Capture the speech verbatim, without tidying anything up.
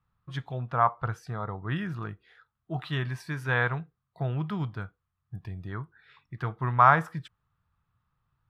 de contar para a senhora Weasley o que eles fizeram com o Duda, entendeu? Então, por mais que